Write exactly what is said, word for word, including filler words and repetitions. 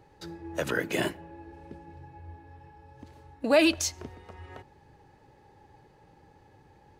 ever again. Wait!